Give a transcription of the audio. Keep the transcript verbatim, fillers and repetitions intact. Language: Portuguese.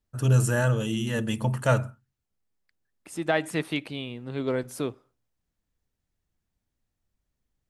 Temperatura zero aí é bem complicado. Que cidade você fica em- no Rio Grande do Sul?